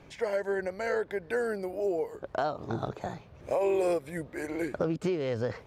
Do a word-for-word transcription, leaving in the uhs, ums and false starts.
best driver in America during the war. Oh, okay. I love you, Billy. Love you too, Ezra.